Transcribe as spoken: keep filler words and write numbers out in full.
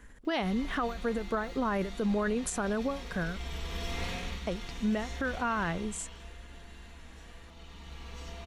When, however, the bright light of the morning sun awoke her, light met her eyes.